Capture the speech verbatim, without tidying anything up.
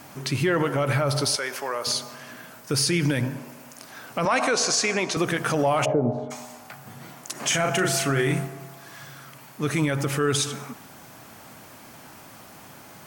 to hear what God has to say for us this evening. I'd like us this evening to look at Colossians chapter three, looking at the first